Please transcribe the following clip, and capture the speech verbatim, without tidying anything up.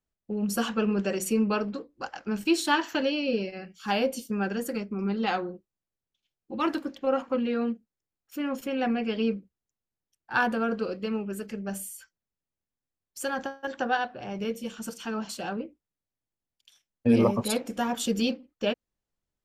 ومصاحبة المدرسين برضو. مفيش، عارفة ليه حياتي في المدرسة كانت مملة قوي. وبرضو كنت بروح كل يوم، فين وفين لما اجي اغيب، قاعدة برضو قدامه وبذاكر بس. في سنة تالتة بقى بإعدادي حصلت حاجة وحشة قوي. ايه اللي آه، حصل؟ تعبت تعب شديد، تعبت